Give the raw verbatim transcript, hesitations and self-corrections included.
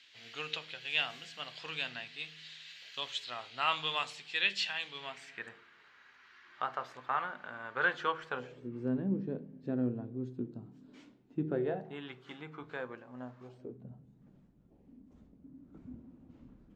Gurutovka qilganmiz. Mana qurigandan keyin yopishtiramiz. Nam bo'lmasligi kerak, chang bo'lmasligi kerak. Batafsil qani, birinchi yopishtirish bizani o'sha jarayonlarni ko'rsatib o'tamiz. Tepaga ellik yillik ko'kay bilan uni ko'rsatib o'tamiz.